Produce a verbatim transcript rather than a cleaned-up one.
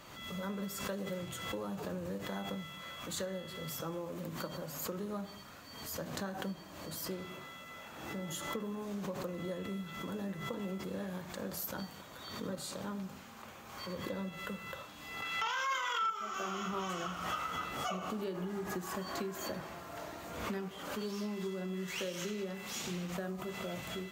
Ambulance kaja kanichukua akanileta hapa mishale saa moja nikapasuliwa saa tatu usiku. Nashukuru Mungu kwa kunijalia, maana ilikuwa ni njia ya hatari sana maisha yangu kama mtoto. Mhora nikuja juzi saa tisa. Namshukuru Mungu amenisaidia nimezaa mtoto wa pili.